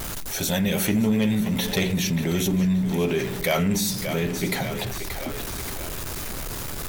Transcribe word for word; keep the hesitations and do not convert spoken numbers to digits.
Für seine Erfindungen und technischen Lösungen wurde ganz weltbekannt.